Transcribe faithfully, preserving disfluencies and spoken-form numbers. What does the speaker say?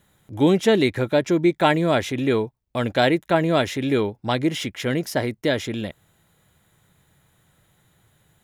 गोंयच्या लेखकाच्यो बी काणयो आशिल्ल्यो, अणकारीत काणयो आशिल्ल्यो मागीर शिक्षणीक साहित्य आशिल्लें.